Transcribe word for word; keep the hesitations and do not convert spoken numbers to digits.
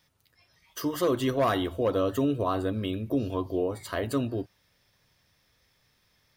出售计划已获得中华人民共和国财政部